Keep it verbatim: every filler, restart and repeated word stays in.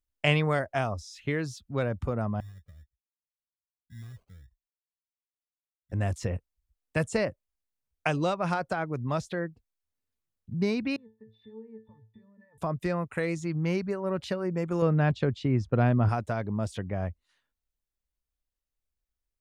anywhere else. Here's what I put on my iPad. Mustard. And that's it. That's it. I love a hot dog with mustard. Maybe chili if I'm feeling it. If I'm feeling crazy, maybe a little chili, maybe a little nacho cheese, but I'm a hot dog and mustard guy.